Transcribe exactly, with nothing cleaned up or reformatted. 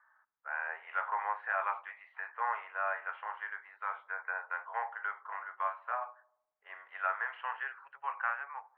Ben, il a commencé à l'âge de dix-sept ans, il a, il a changé le visage d'un, d'un, d'un grand club comme le Barça, et il a même changé le football carrément.